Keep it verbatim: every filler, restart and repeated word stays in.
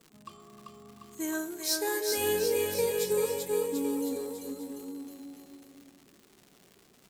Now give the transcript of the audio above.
留下你的祝福，